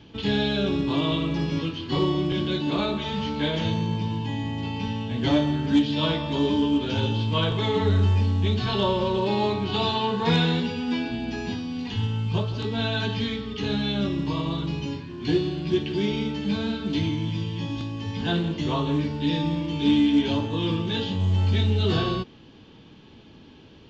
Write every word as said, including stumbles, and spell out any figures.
Tampon was thrown in a garbage can and got recycled as fiber in Kellogg's All Brand. Puffed the magic tampon lit between her knees and frolicked in the upper mist in the land.